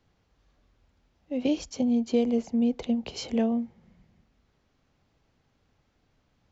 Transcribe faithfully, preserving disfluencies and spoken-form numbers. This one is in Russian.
вести недели с дмитрием киселевым